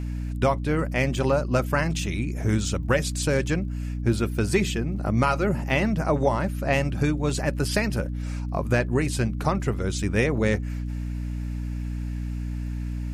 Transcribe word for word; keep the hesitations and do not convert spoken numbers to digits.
Doctor Angela LaFranchi, who's a breast surgeon, who's a physician, a mother and a wife, and who was at the centre of that recent controversy there where